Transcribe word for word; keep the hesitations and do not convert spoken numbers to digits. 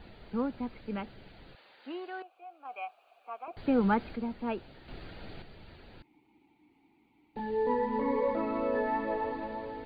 到着します。黄色い線まで下がってお待ちください。